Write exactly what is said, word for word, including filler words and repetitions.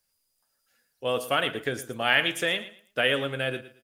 Well, it's funny because the Miami team, they eliminated